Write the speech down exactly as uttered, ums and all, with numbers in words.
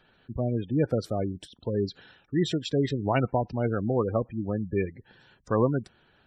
Find his D F S value displays, research station, lineup optimizer, and more to help you win big. For a limited